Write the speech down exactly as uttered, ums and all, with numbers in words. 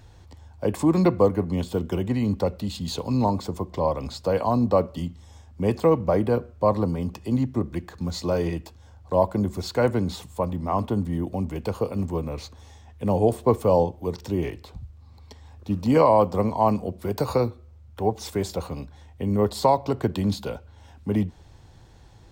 Uitvoerende burgemeester Gregory Ntatisi se onlangse verklaring stui aan dat die Metro beide parlement en die publiek mislei het rakende verskuiwings van die Mountain View onwettige inwoners en 'n hofbevel oortree het. Die D A dring aan op wettige dorpsvestiging en noodsaaklike dienste met die